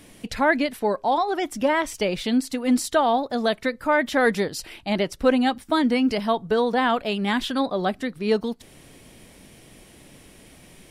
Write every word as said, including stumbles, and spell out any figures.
A target for all of its gas stations to install electric car chargers, and it's putting up funding to help build out a national electric vehicle